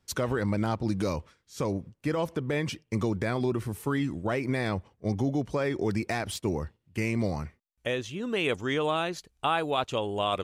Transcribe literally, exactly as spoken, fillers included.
Discover and Monopoly Go. So get off the bench and go download it for free right now on Google Play or the App Store. Game on. As you may have realized, I watch a lot of